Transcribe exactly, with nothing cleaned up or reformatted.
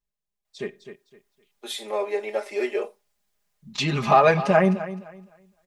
Sí. Pues si no había ni nacido yo. Jill Valentine.